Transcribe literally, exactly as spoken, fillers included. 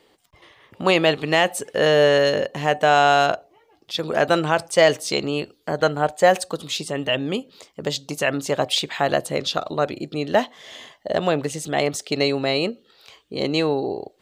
المهم البنات آه هذا شنقول هذا النهار الثالث، يعني هذا النهار الثالث كنت مشيت عند عمي باش ديت عمتي غتمشي بحالاتها ان شاء الله باذن الله. المهم جلست معايا مسكينه يومين يعني و